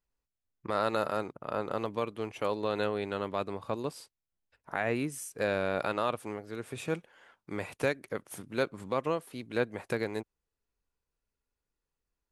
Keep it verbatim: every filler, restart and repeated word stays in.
ما انا انا انا أنا برضو ان شاء الله ناوي ان انا بعد ما اخلص عايز، آه، انا اعرف ان الماكسيلو فيشل محتاج في بلاد، في بره في بلاد محتاجه ان انت